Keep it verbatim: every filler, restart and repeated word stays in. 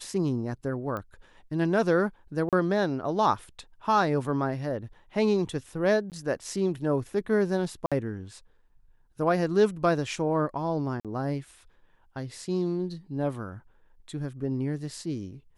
singing at their work. In another there were men aloft, high over my head, hanging to threads that seemed no thicker than a spider's. Though I had lived by the shore all my life, I seemed never to have been near the sea.